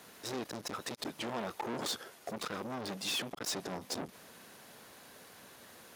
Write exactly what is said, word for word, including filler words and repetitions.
est interdite durant la course, contrairement aux éditions précédentes.